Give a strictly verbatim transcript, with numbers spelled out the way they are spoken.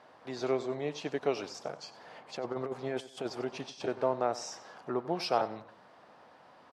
i zrozumieć i wykorzystać. Chciałbym również zwrócić się do nas, Lubuszan,